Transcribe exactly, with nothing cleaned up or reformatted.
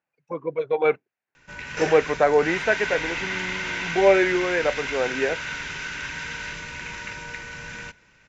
pues, como, como el, como el protagonista, que también es un bodrio de la personalidad.